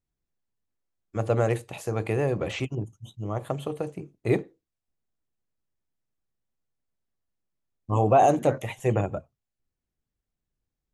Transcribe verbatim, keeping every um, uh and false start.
ما دام عرفت تحسبها كده يبقى شيل من الفلوس اللي معاك خمسة وتلاتين ايه. ما هو بقى انت بتحسبها بقى.